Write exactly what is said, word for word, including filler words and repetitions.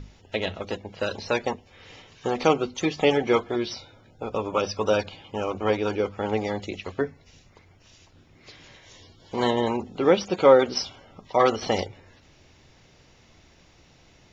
Again, I'll get into that in a second. And it comes with two standard jokers of a bicycle deck, you know, the regular joker and the guaranteed joker. And then the rest of the cards are the same.